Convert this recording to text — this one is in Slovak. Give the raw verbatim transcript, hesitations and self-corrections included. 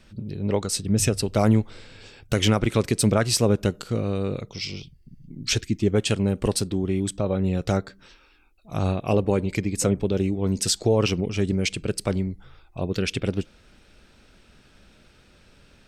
jeden rok a sedem mesiacov Táňu. Takže napríklad, keď som v Bratislave, tak akože všetky tie večerné procedúry, uspávanie a tak, a, alebo aj niekedy, keď sa mi podarí uvoľniť sa skôr, že, že ideme ešte pred spaním, alebo teda ešte pred večerom.